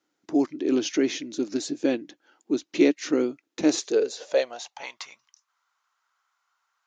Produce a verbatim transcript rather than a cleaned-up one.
important illustrations of this event was Pietro Testa's famous painting.